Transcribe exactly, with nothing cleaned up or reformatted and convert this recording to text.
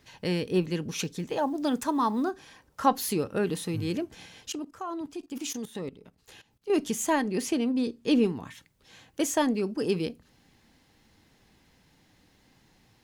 e, evleri bu şekilde. Yani bunların tamamını kapsıyor, öyle söyleyelim. Şimdi kanun teklifi şunu söylüyor. Diyor ki sen diyor senin bir evin var ve sen diyor bu evi